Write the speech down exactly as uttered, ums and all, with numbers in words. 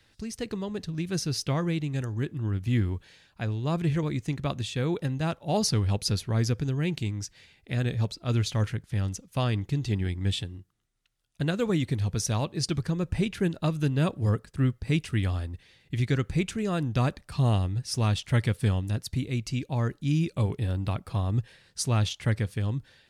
please take a moment to leave us a star rating and a written review. I love to hear what you think about the show, and that also helps us rise up in the rankings, and it helps other Star Trek fans find Continuing Mission. Another way you can help us out is to become a patron of the network through Patreon. If you go to patreon.com slash trekafilm, that's P-A-T-R-E-O-N dot com slash trekafilm,